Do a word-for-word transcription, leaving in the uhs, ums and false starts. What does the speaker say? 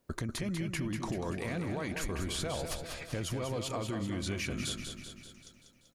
continued to record and write for herself as well as other musicians.